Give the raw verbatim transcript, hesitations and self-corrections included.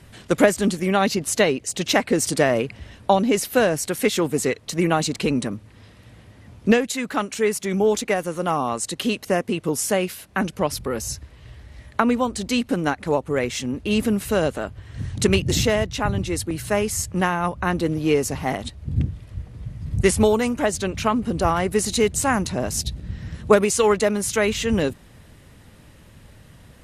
The President of the United States to Chequers today on his first official visit to the United Kingdom. No two countries do more together than ours to keep their people safe and prosperous. And we want to deepen that cooperation even further to meet the shared challenges we face now and in the years ahead. This morning, President Trump and I visited Sandhurst, where we saw a demonstration of